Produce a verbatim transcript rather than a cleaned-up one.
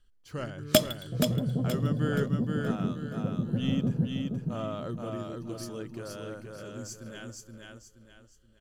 Trash, trash, trash. I remember, I remember, um, um, Reed, Reed, uh, everybody uh, looks like, uh, like uh, at least an Aniston, Aniston, Aniston.